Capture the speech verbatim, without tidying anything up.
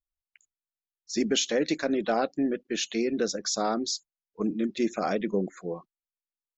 Sie bestellt die Kandidaten mit Bestehen des Examens und nimmt die Vereidigung vor.